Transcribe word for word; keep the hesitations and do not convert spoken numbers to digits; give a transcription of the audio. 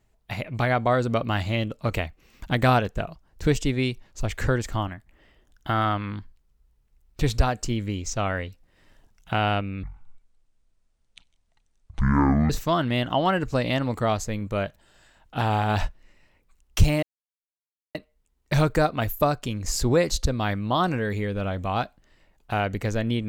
I got bars about my hand. Okay, I got it though. Twitch T V slash Curtis Connor. Um, Twitch dot T V. Sorry. Um, it was fun, man. I wanted to play Animal Crossing, but uh, can't hook up my fucking Switch to my monitor here that I bought uh, because I need